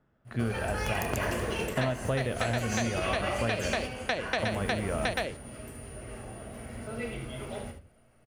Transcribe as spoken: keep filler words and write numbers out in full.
good as that game. And I played it, I have an E R, I played it on my E R.